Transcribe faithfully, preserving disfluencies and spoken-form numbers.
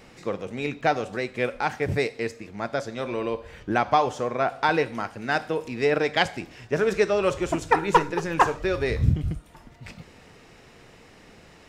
dos mil, K dos Breaker, A G C Estigmata, Señor Lolo, La Pau Sorra, Alex Magnato y D R Casti. Ya sabéis que todos los que os suscribís entréis en el sorteo de